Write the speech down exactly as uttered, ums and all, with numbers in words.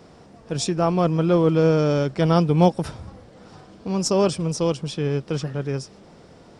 رشيد عمار من الاول كان عنده موقف وما نصورش ما نصورش مش ترشح للرئاسه.